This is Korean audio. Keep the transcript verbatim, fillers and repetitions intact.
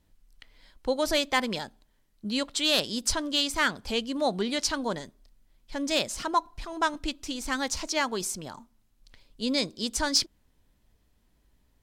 보고서에 따르면 뉴욕주의 이천 개 이상 대규모 물류창고는 현재 삼억 평방피트 이상을 차지하고 있으며 이는 이천십